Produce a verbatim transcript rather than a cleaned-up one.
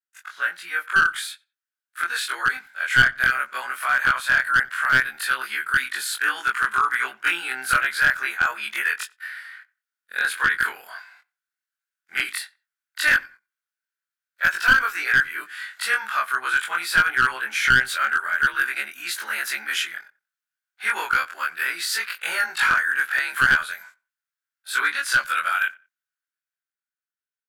Plenty of perks. For this story, I tracked down a bona fide house hacker and pried until he agreed to spill the proverbial beans on exactly how he did it. And it's pretty cool. Meet Tim. At the time of the interview, Tim Puffer was a twenty-seven-year-old insurance underwriter living in East Lansing, Michigan. He woke up one day sick and tired of paying for housing. So he did something about it.